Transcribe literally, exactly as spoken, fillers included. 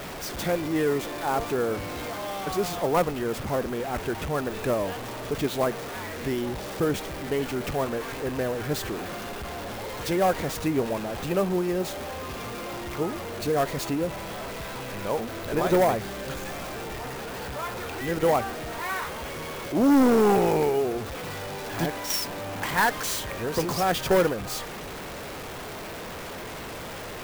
It's ten years after, this is eleven years, pardon me, after Tournament Go, which is like the first major tournament in Melee history. J R Castillo won that. Do you know who he is? Who? J R Castillo? No. Neither do I. Neither do I. Ooh! Hacks. Hacks from Clash Tournaments.